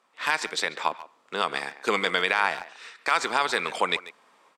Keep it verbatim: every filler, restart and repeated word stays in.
ห้าสิบเปอร์เซ็นต์ ท็อปนึกออกไหมคือมันเป็นไปไม่ได้อะ เก้าสิบห้าเปอร์เซ็นต์ ของคน